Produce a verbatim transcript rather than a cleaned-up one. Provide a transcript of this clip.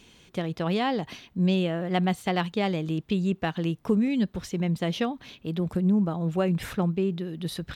territoriale, mais euh, la masse salariale, elle est payée par les communes pour ces mêmes agents. Et donc, nous, bah, on voit une flambée de, de ce prix.